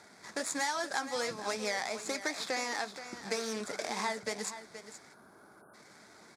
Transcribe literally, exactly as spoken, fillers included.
The smell is unbelievable here. A super strain of beans has been